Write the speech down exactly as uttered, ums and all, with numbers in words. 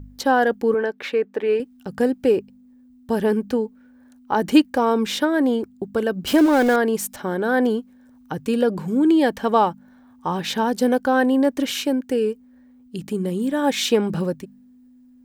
उपचारपूर्णक्षेत्रे अकल्पे, परन्तु अधिकांशानि उपलभ्यमानानि स्थानानि अतिलघूनि अथवा आशाजनकानि न दृश्यन्ते इति नैराश्यं भवति।